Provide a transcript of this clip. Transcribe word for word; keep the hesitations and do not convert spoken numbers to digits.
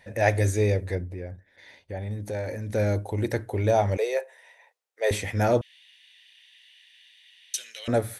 اعجازيه بجد يعني. يعني انت انت كليتك كليه عمليه. ماشي احنا اه. انا